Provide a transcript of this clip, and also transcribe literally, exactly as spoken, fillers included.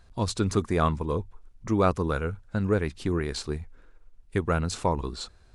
Austin took the envelope, drew out the letter, and read it curiously. It ran as follows.